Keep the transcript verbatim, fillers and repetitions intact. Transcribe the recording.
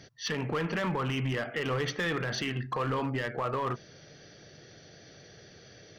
Se encuentra en Bolivia, el oeste de Brasil, Colombia, Ecuador,